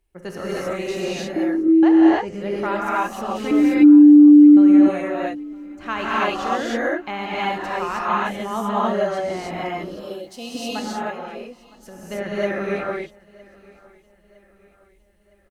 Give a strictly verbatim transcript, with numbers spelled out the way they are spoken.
With this organization, they're they cross-culturally familiar with Thai culture and taught in small village and changed my life. So they're very